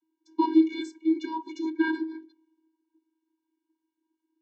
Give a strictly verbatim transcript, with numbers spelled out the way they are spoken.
با هیچ کس اینجا وجود ندارد.